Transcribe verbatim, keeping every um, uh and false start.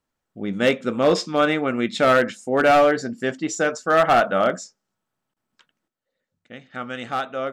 We make the most money when we charge four dollars and fifty cents for our hot dogs. Okay, how many hot dogs